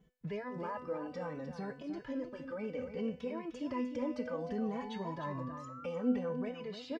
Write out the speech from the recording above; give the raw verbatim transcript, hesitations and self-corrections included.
Their lab-grown diamonds are independently graded and guaranteed identical to natural diamonds, and they're ready to ship